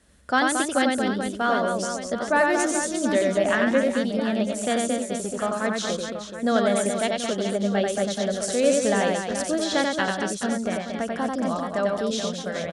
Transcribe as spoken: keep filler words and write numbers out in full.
Consequently follows that progress is hindered by underfeeding and excessive physical hardship, no less effectually than by such a luxurious life as will shut out discontent by cutting off the occasion for it.